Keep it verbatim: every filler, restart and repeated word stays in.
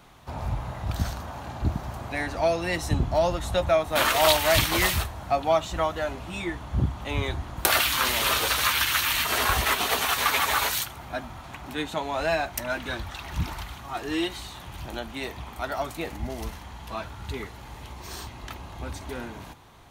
there's all this and all the stuff that was like all right here. I washed it all down here, and I'd do something like that, and I'd go like this, and I'd get, I, I was getting more, like here. Let's go.